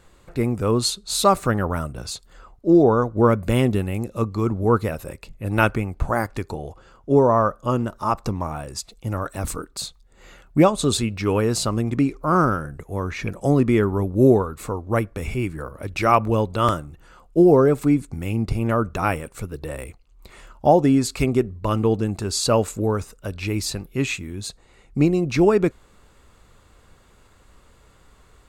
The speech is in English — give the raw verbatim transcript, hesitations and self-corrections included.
those suffering around us, or we're abandoning a good work ethic and not being practical, or are unoptimized in our efforts. We also see joy as something to be earned, or should only be a reward for right behavior, a job well done, or if we've maintained our diet for the day. All these can get bundled into self-worth adjacent issues, meaning joy becomes